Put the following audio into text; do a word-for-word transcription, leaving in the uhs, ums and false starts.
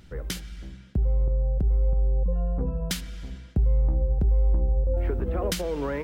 Should the telephone ring